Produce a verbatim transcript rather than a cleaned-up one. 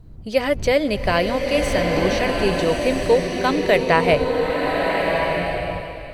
यह जल निकायों के संदूषण के जोखिम को कम करता है।